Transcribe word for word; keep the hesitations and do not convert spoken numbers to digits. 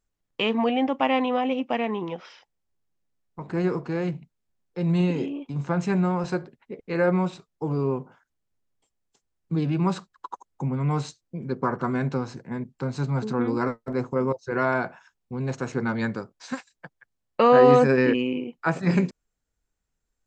Es muy lindo para animales y para niños. Ok, ok. En mi Sí. infancia no, o sea, éramos o vivimos c- como en unos departamentos, entonces nuestro Ujú. lugar de juegos era un estacionamiento. Ahí Oh, se sí. hacían